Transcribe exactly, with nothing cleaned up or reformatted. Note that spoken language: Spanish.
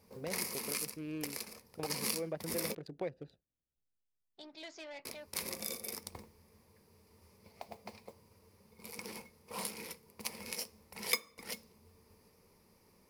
México creo que sí, como que se suben bastante los presupuestos. Inclusive creo que...